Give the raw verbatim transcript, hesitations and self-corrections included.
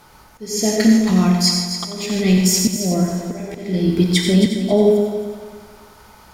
The second part alternates more rapidly between all